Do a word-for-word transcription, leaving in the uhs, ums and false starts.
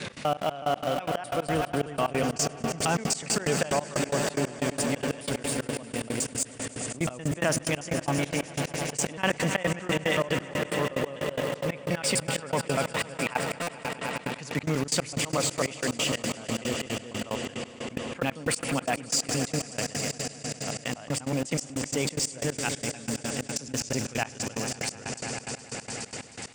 Uh, that was really, really obvious. I'm super excited for what to do to get this service on the end of this. We've been testing it on meeting. It's kind of competitive for making us even more productive. Because we can move so much faster and shit. For next person, like that, season two. And I'm going to take some mistakes. This is exactly what we're